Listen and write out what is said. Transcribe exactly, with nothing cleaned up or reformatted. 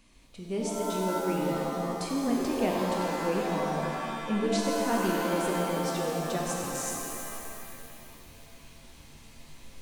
To this the Jew agreed, and the two went together to a great hall, in which the Kadi was administering justice.